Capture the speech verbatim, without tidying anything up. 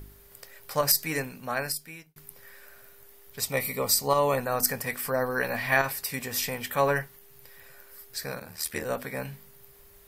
plus speed and minus speed. Just make it go slow, and now it's going to take forever and a half to just change color. Just going to speed it up again.